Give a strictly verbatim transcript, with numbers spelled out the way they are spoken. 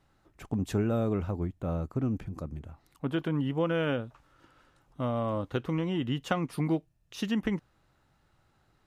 조금 전락을 하고 있다. 그런 평가입니다. 어쨌든 이번에 어, 대통령이 리창 중국 시진핑